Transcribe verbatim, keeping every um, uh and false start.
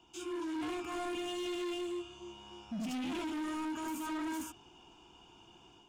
चूल करे जय लोक समस्त